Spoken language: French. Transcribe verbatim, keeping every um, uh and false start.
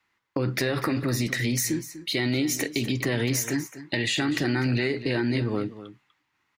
Auteure-compositrice, pianiste et guitariste, elle chante en anglais et en hébreu.